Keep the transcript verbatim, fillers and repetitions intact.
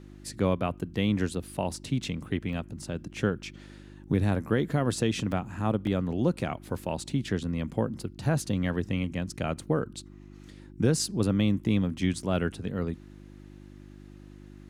ago about the dangers of false teaching creeping up inside the church. We'd had a great conversation about how to be on the lookout for false teachers and the importance of testing everything against God's words. This was a main theme of Jude's letter to the early